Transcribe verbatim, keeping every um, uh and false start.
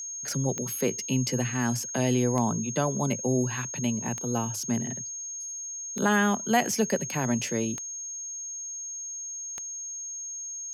and what will fit into the house earlier on. You don't want it all happening at the last minute. Now, let's look at the cabinetry.